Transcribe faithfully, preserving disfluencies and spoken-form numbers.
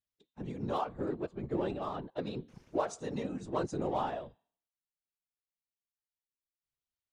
Have you not heard what's been going on? I mean, watch the news once in a while.